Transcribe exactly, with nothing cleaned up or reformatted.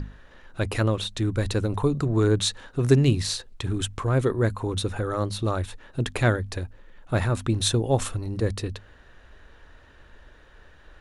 I cannot do better than quote the words of the niece to whose private records of her aunt's life and character I have been so often indebted.